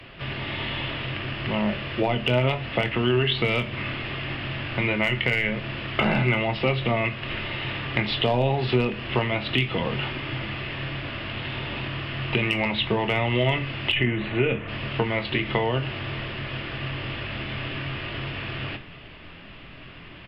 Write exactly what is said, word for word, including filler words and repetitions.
Alright, wipe data, factory reset, and then OK it. And then once that's done, install zip from S D card. Then you want to scroll down one, choose zip from S D card.